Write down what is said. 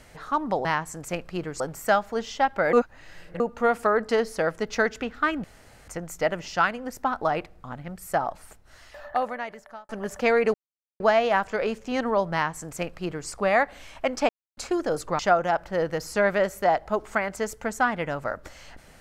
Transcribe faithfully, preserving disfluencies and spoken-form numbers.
humble Mass in Saint Peter's and selfless shepherd who, who preferred to serve the church behind instead of shining the spotlight on himself. Overnight, his coffin was carried away after a funeral Mass in Saint Peter's Square and taken to those grounds. Showed up to the service that Pope Francis presided over.